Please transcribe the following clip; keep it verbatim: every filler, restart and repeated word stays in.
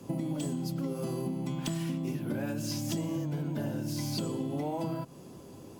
winds blow. It rests in a nest so warm.